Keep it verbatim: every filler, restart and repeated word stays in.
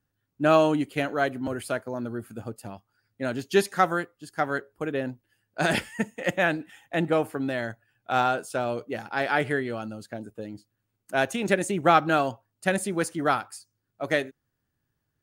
No, you can't ride your motorcycle on the roof of the hotel. You know, just just cover it, just cover it, put it in, uh, and and go from there. Uh, so yeah, I, I hear you on those kinds of things. Uh, T in Tennessee, Rob, no, Tennessee whiskey rocks. Okay.